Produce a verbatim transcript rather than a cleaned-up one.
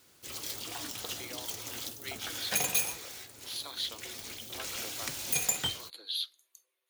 regions of Sasson, Microban, and others.